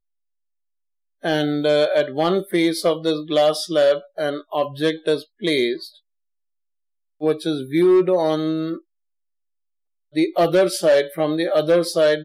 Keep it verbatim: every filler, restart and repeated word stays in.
and uh, at one face of this glass slab an object is placed which is viewed on the other side, from the other side